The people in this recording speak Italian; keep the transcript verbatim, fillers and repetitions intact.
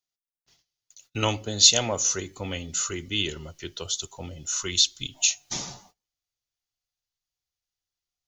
Non pensiamo a free come in free beer, ma piuttosto come in free speech.